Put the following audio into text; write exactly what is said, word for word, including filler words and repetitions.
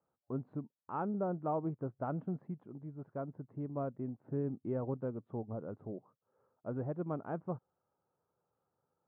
Und zum anderen glaube ich, dass Dungeon Siege und dieses ganze Thema den Film eher runtergezogen hat als hoch. Also hätte man einfach